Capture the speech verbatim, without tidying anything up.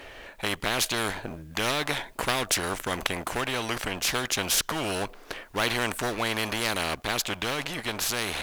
Hey, Pastor Doug Croucher from Concordia Lutheran Church and School right here in Fort Wayne, Indiana. Pastor Doug, you can say